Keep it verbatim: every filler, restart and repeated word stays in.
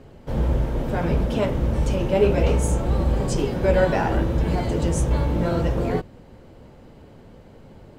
from it. You can't take anybody's critique, good or bad. You have to just know that what you're